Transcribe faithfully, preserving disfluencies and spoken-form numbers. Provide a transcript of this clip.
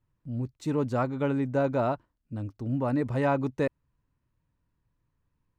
ಮುಚ್ಚಿರೋ ಜಾಗಗಳಲ್ಲಿದ್ದಾಗ ನಂಗ್ ತುಂಬಾನೇ ಭಯ ಆಗುತ್ತೆ.